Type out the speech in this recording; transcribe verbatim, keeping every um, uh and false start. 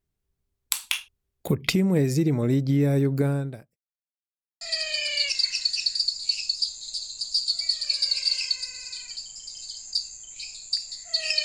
Ku ttiimu eziri mu liigi ya Uganda.